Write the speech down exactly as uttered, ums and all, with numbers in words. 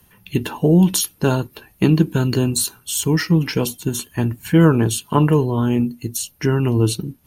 It holds that independence, social justice and fairness underlie its journalism.